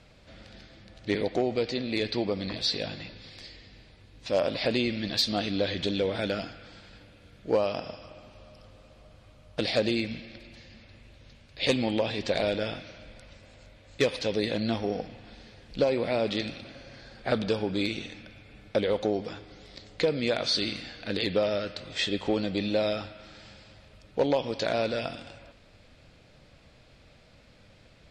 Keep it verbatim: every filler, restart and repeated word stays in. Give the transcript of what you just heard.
بعقوبة ليتوب من عصيانه. فالحليم من أسماء الله جل وعلا، والحليم حلم الله تعالى يقتضي أنه لا يعاجل عبده بالعقوبة. كم يعصي العباد ويشركون بالله والله تعالى